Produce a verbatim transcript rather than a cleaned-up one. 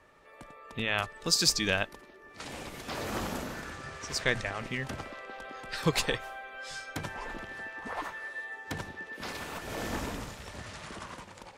Yeah, let's just do that. Is this guy down here? Okay.